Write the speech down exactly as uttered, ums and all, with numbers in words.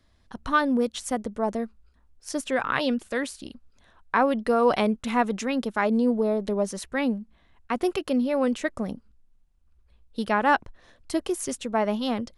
Upon which said the brother, "Sister, I am thirsty. I would go and have a drink if I knew where there was a spring. I think I can hear one trickling." He got up, took his sister by the hand,